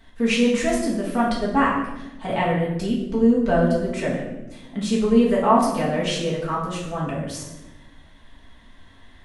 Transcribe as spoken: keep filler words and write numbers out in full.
for she had twisted the front to the back, had added a deep blue bow to the trimming, and she believed that altogether she had accomplished wonders.